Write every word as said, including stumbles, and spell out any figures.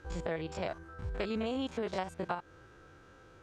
to thirty-two, but you may need to adjust the